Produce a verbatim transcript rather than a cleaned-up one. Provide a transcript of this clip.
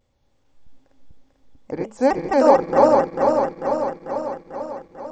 рецепт торта